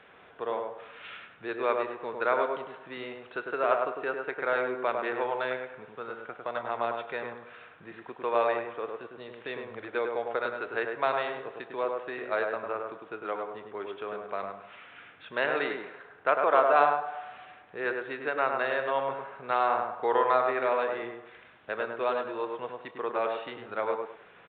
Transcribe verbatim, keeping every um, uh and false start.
pro vědu a výzkum zdravotnictví, předseda Asociace krajů, pan Běhounek. My jsme dneska s panem Hamáčkem diskutovali prostřednictvím videokonference s hejtmany o situaci a je tam zástupce zdravotních pojišťoven pan Šmehlík. Tato rada je zřízena nejenom na koronavir, ale i eventuálně v budoucnosti pro další zdravotní